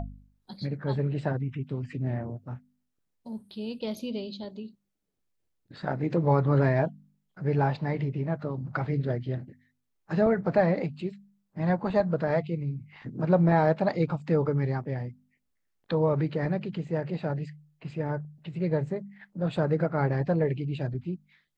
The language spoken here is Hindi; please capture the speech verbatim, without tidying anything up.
मेरे अच्छा। कजन की शादी थी तो उसी में आया हुआ था। ओके, कैसी रही शादी? शादी तो बहुत मजा आया यार। अभी लास्ट नाइट ही थी ना तो काफी एंजॉय किया। अच्छा बट पता है एक चीज, मैंने आपको शायद बताया कि नहीं, मतलब मैं आया था ना, एक हफ्ते हो गए मेरे यहाँ पे आए। तो अभी क्या है ना कि किसी आके शादी, किसी आ, किसी के घर से मतलब शादी का कार्ड आया था, लड़की की शादी थी।